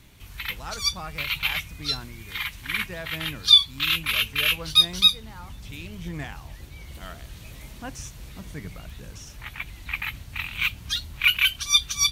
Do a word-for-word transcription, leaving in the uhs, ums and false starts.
The Loudest Podcast has to be on either Team Devin or Team, what's the other one's name? Janelle. Team Janelle. All right. Let's let's think about this.